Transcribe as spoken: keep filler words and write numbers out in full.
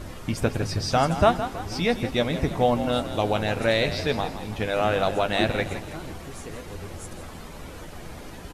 Pista trecentosessanta, sì, effettivamente con la One R S, ma in generale la One R che